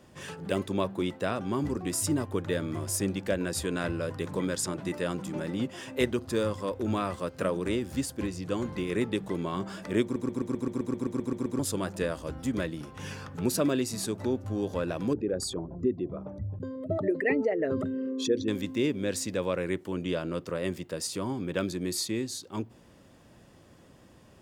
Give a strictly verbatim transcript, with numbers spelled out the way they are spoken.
Dantouma Koïta, membre de SINACODEM, syndicat national des commerçants détaillants du Mali, et Dr Omar Traoré, vice-président des Redecoma, consommateurs du Mali. Moussa Malé Sissoko pour la modération des débats. Le grand dialogue. Chers invités, merci d'avoir répondu à notre invitation. Mesdames et messieurs, en